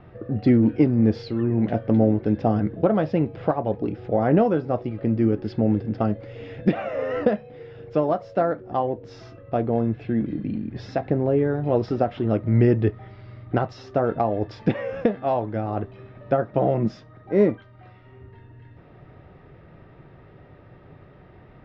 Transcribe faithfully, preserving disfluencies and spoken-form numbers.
do in this room at the moment in time. What am I saying probably for? I know there's nothing you can do at this moment in time. So let's start out by going through the second layer. Well, this is actually like mid, not start out. Oh god. Dark Bones. Mm.